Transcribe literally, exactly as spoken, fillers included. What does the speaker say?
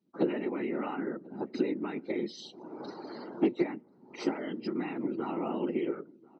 But anyway, Your Honor, I plead my case. You can't charge a man who's not all here.